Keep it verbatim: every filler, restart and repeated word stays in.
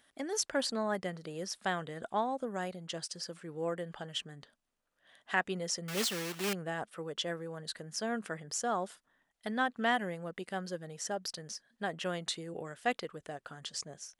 In this personal identity is founded all the right and justice of reward and punishment, happiness and misery being that for which everyone is concerned for himself, and not mattering what becomes of any substance not joined to or affected with that consciousness.